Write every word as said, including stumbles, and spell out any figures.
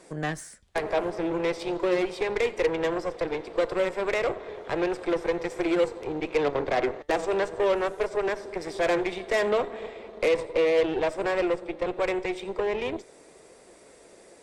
Unas. Arrancamos el lunes cinco de diciembre y terminamos hasta el veinticuatro de febrero, a menos que los frentes fríos indiquen lo contrario. Las zonas con más personas que se estarán visitando es eh, la zona del Hospital cuarenta y cinco del I M S S,